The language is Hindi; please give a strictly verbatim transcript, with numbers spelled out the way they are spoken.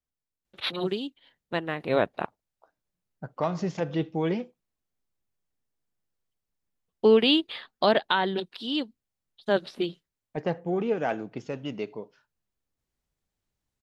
पूरी बना के बता। कौन सी सब्जी? पूरी? पूरी और आलू की सब्जी। अच्छा, पूरी और आलू की सब्जी। देखो,